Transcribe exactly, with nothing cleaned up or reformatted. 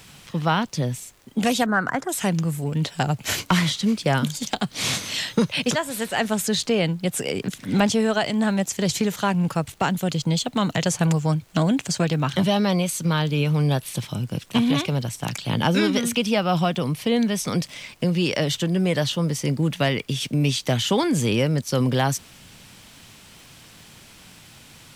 Privates? Weil ich ja mal im Altersheim gewohnt habe. Ach, stimmt ja. ja. Ich lasse es jetzt einfach so stehen. Jetzt, manche HörerInnen haben jetzt vielleicht viele Fragen im Kopf. Beantworte ich nicht. Ich habe mal im Altersheim gewohnt. Na und? Was wollt ihr machen? Wir haben ja nächstes Mal die hundertste Folge. Ich glaub, mhm. Vielleicht können wir das da erklären. Also mhm. es geht hier aber heute um Filmwissen und irgendwie äh, stünde mir das schon ein bisschen gut, weil ich mich da schon sehe mit so einem Glas